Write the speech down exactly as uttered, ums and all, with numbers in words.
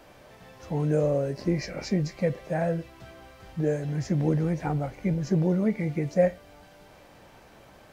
On a été chercher du capital de M. Baudouin est embarqué. M. Baudouin, quand il était